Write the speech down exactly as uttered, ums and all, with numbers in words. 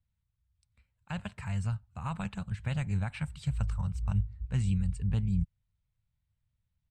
Albert Kaiser war Arbeiter und später gewerkschaftlicher Vertrauensmann bei Siemens in Berlin.